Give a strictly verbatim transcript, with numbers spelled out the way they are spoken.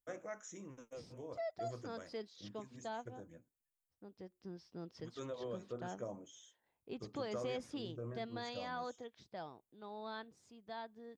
É claro que sim, na boa. Eu Então, vou se não te também. sentes Entendo isso desconfortável, perfeitamente. se não te, se não te sentes Estou na boa, estou nas desconfortável. calmas. E Estou depois total e é assim, absolutamente nas também há calmas. outra questão. Não há necessidade